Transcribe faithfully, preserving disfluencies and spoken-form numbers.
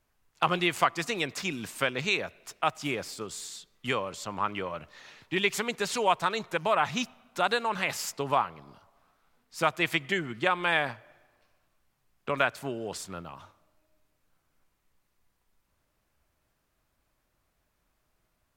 Ja, men det är faktiskt ingen tillfällighet att Jesus gör som han gör. Det är liksom inte så att han inte bara hittade någon häst och vagn så att det fick duga med de där två åsnorna.